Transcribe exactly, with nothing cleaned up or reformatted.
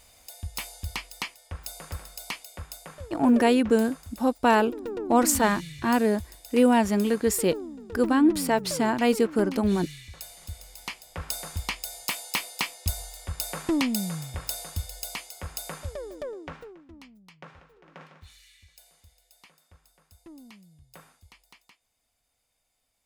अनगायैबो भ'पाल, अरछा आरो रेवाजों लोगोसे गोबां फिसा फिसा रायजोफोर दंमोन।